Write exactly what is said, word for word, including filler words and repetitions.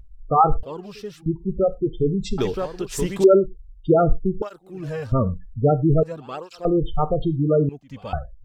তার সর্বশেষ মুক্তিপ্রাপ্ত ছবি ছিল সিকুয়েল क्या सुपर कूल है हम, যা দুই হাজার বারো সালের সাতাশে জুলাই মুক্তি পায়।